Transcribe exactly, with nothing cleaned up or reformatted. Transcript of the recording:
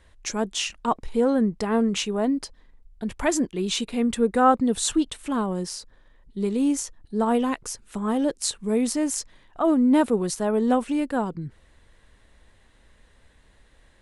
Trudge up hill and down she went, and presently she came to a garden of sweet flowers, lilies, lilacs, violets, roses. Oh, never was there a lovelier garden.